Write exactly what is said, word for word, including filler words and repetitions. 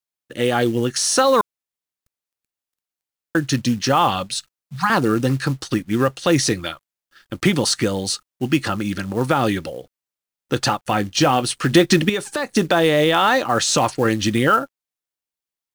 A I will accelerate to do jobs rather than completely replacing them, and people skills will become even more valuable. The top five jobs predicted to be affected by A I are software engineer,